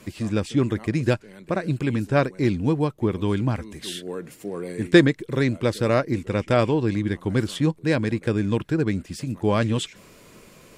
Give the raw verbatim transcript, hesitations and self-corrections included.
legislación requerida para implementar el nuevo acuerdo el martes. El T M E C reemplazará el Tratado de Libre Comercio de América del Norte de veinticinco años